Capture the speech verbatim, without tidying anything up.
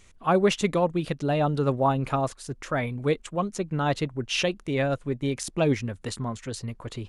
I wish to God we could lay under the wine casks a train which, once ignited, would shake the earth with the explosion of this monstrous iniquity.